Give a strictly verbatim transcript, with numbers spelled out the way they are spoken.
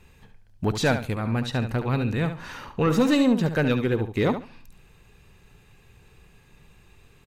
못지않게 만만치 않다고 하는데요. 오늘 선생님 잠깐 연결해 볼게요.